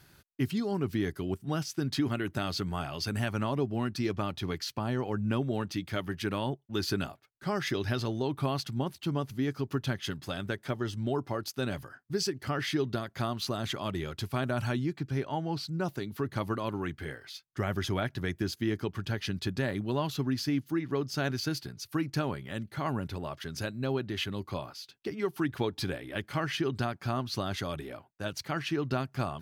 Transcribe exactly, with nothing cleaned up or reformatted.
If you own a vehicle with less than two hundred thousand miles and have an auto warranty about to expire or no warranty coverage at all, listen up. CarShield has a low-cost month-to-month vehicle protection plan that covers more parts than ever. Visit carshield.com slash audio to find out how you could pay almost nothing for covered auto repairs. Drivers who activate this vehicle protection today will also receive free roadside assistance, free towing, and car rental options at no additional cost. Get your free quote today at carshield.com slash audio. That's carshield.com